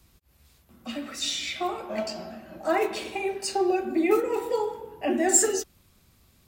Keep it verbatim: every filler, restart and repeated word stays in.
I was shocked. I came to look beautiful, and this is